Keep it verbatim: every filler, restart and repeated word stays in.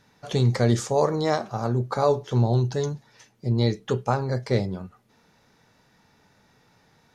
È in California a Lookout Mountain e nel Topanga Canyon.